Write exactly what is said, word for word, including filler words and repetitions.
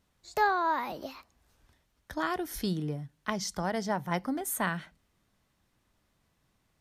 História. Claro, filha. A história já vai começar.